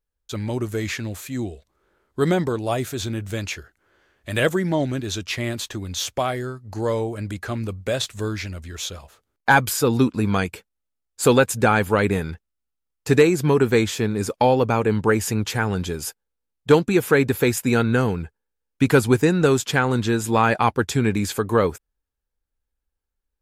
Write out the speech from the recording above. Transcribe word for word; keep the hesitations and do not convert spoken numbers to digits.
some motivational fuel. Remember, life is an adventure, and every moment is a chance to inspire, grow, and become the best version of yourself. Absolutely, Mike. So let's dive right in. Today's motivation is all about embracing challenges. Don't be afraid to face the unknown, because within those challenges lie opportunities for growth.